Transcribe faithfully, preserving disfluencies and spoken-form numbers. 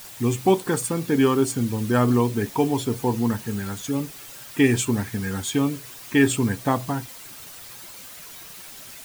los podcasts anteriores en donde hablo de cómo se forma una generación, qué es una generación, qué es una etapa,